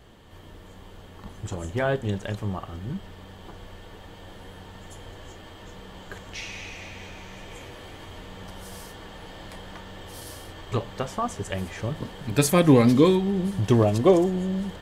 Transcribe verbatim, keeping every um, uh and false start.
So, und hier halten wir jetzt einfach mal an. So, das war's jetzt eigentlich schon. Das war Durango. Durango.